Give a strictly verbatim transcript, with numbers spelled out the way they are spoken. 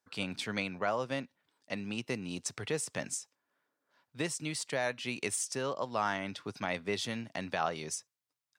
working to remain relevant and meet the needs of participants. This new strategy is still aligned with my vision and values.